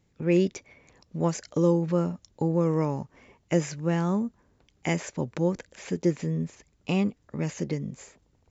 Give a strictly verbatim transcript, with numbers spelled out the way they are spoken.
rate was lower overall as well as for both citizens and residents